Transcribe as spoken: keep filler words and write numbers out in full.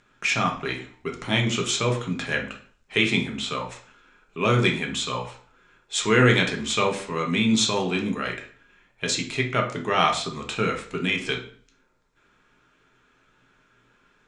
sharply, with pangs of self-contempt, hating himself, loathing himself, swearing at himself for a mean-souled ingrate, as he kicked up the grass and the turf beneath it.